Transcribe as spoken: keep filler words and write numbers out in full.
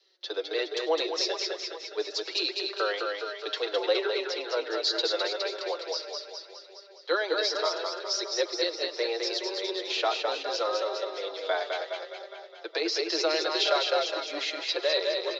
to the mid-twentieth century, with its peak occurring between the later eighteen hundreds to the nineteen twenties. During this time, significant advances were made in shotgun design and manufacturing. The basic design of the shotguns we use today were